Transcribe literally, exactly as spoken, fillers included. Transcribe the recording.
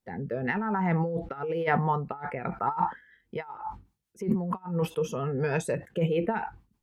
täytäntöön. Älä lähde muuttaa liian montaa kertaa. Ja sitten mun kannustus on myös, että kehitä